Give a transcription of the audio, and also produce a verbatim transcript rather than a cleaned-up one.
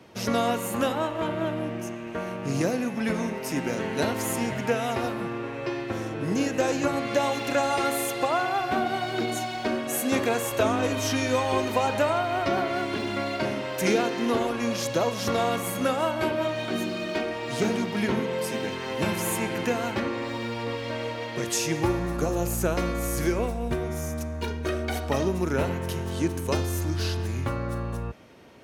Нужно знать, я люблю тебя навсегда. Не дает до утра спать снег, растаявший он вода. Ты одно лишь должна знать, я люблю тебя навсегда. Почему голоса звезд в полумраке едва слышны?